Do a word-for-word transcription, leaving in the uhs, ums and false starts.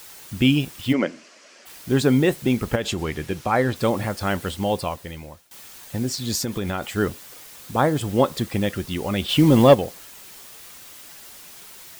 Be human. There's a myth being perpetuated that buyers don't have time for small talk anymore. And this is just simply not true. Buyers want to connect with you on a human level.